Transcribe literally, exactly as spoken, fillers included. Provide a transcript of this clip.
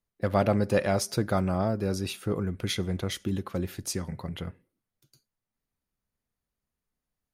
Er war damit der erste Ghanaer, der sich für Olympische Winterspiele qualifizieren konnte.